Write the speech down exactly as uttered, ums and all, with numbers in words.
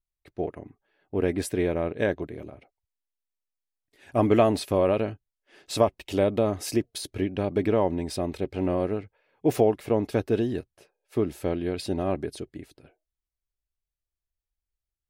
på dem och registrerar ägodelar. Ambulansförare, svartklädda, slipsprydda begravningsentreprenörer och folk från tvätteriet fullföljer sina arbetsuppgifter.